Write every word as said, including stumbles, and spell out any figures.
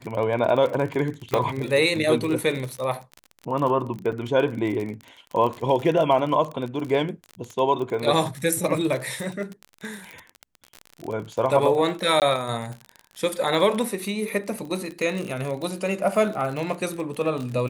قوي. انا انا انا كرهته بصراحه في مضايقني قوي طول الفيلم ده. الفيلم بصراحه. وانا برضو بجد مش عارف ليه يعني. هو هو كده معناه انه اتقن الدور جامد، بس هو برضو كان اه رخم. كنت لسه اقول لك. وبصراحه طب هو برضو انت شفت، انا برضو في في حته في الجزء الثاني، يعني هو الجزء الثاني اتقفل على ان هم كسبوا البطوله الدوليه